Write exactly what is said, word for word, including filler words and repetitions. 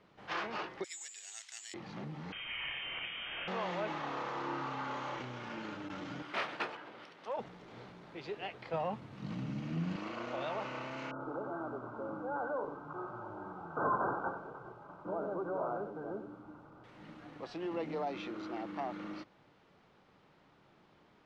Put your window down, I can't hear you. Oh, is it that car? Well, what's the new regulations now, parking?